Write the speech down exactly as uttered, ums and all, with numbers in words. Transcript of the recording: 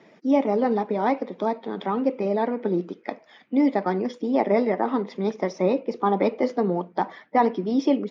I R L on läbi aegade toetanud ranget eelarvepoliitikat. Nüüd aga on just I R L ja rahandusminister see, kes paneb ette seda muuta, pealegi viisil, mis